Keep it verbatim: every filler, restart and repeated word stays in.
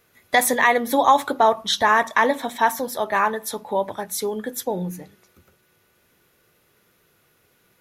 dass in einem so aufgebauten Staat alle Verfassungsorgane zur Kooperation gezwungen sind.